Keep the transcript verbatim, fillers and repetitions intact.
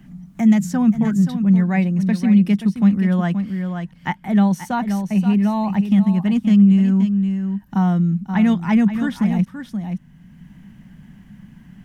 And that's so important, that's so important when you're writing, especially when, you're writing, when you get to a point where you're like, where you're like, it all sucks, it all sucks I hate it all, I, I can't think of anything new. Anything new. Um, um, I know, I know personally, I, I, personally, I